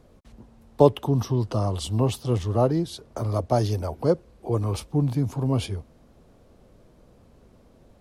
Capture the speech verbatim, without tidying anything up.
Pot consultar els nostres horaris en la pàgina web o en els punts d'informació.